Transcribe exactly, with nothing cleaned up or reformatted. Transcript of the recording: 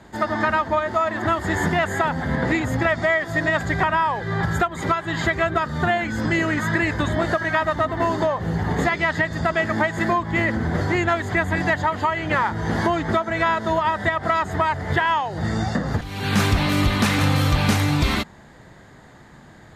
Do canal Corredores, não se esqueça de inscrever-se neste canal. Estamos quase chegando a três mil inscritos. Muito obrigado a todo mundo. Segue a gente também no Facebook e não esqueça de deixar o joinha. Muito obrigado, até a próxima. Tchau.